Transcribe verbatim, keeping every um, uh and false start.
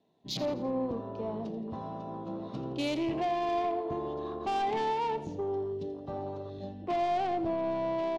çabukken geri ver hayatı bana.